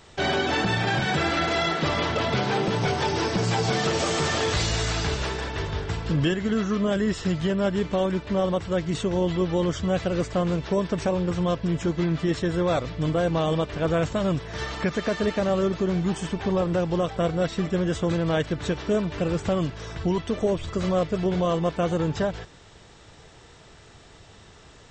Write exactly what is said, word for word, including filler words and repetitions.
Белгилүү журналист Геннадий Павликтин Алматыда киши колдуу болушуна Кыргызстандын контрчалгын кызматынын үч өкүлүнүн тиешеси бар. Мындай маалыматты Казакстандын К Т К телеканалы өлкөнүн күчтүү структураларындагы булактарына шилтеме жасоо менен айтып чыкты. Кыргызстандын улуттук коопсуздук кызматы бул маалымат азырынча